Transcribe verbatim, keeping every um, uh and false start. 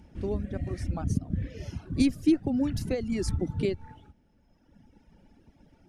fator de aproximação. E fico muito feliz porque